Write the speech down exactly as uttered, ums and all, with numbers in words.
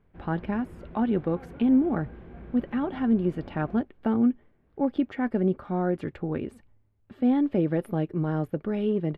podcasts, audiobooks, and more without having to use a tablet, phone, or keep track of any cards or toys. Fan favorites like Miles the Brave and